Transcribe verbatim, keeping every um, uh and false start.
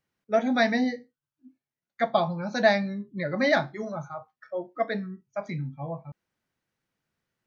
แล้วทำไมไม่กระเป๋าของนักแสดงเนี่ยก็ไม่อยากยุ่งอะครับเขาก็เป็นทรัพย์สินของเขาอะครับ